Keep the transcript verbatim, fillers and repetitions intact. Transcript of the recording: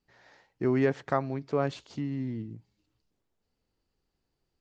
Eu ia ficar muito, acho que